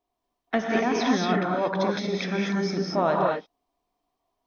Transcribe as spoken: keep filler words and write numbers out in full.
As the astronaut walked into the translucent pod,